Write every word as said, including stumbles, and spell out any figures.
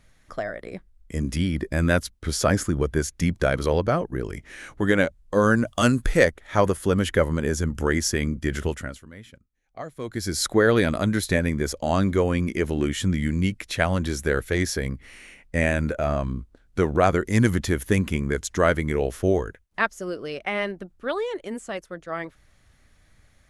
clarity. Indeed, and that's precisely what this deep dive is all about, really. We're going to earn, unpick how the Flemish government is embracing digital transformation. Our focus is squarely on understanding this ongoing evolution, the unique challenges they're facing, and um, the rather innovative thinking that's driving it all forward. Absolutely, and the brilliant insights we're drawing